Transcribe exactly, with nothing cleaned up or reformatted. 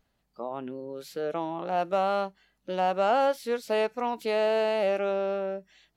Quand nous serons là-bas, là-bas sur ces frontières,